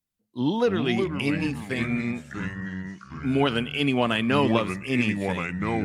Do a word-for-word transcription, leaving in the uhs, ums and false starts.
literally, literally anything, anything more than anyone I know loves anything. Anyone I know